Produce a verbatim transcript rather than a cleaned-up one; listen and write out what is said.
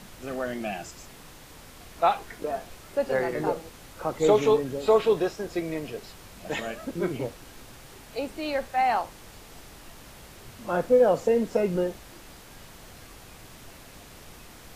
They're wearing masks. Ah, yeah. Such there a nice Caucasian social ninjas. Social distancing ninjas. That's right. A C or fail? My fail, same segment.